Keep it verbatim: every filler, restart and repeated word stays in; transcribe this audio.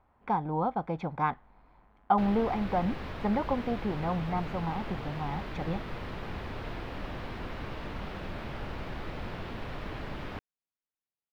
cả lúa và cây trồng cạn. Ông Lưu Anh Tuấn, giám đốc công ty thủy nông Nam Sông Mã, tỉnh Thanh Hóa cho biết.